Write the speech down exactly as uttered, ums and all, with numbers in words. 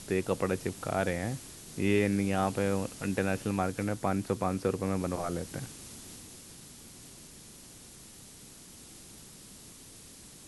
तो ये कपड़े चिपका रहे हैं ये यहाँ पे इंटरनेशनल मार्केट में पाँच सौ पाँच सौ रुपये में बनवा लेते हैं।